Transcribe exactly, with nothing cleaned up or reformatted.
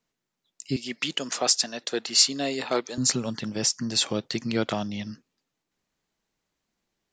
Ihr Gebiet umfasst in etwa die Sinai-Halbinsel und den Westen des heutigen Jordanien.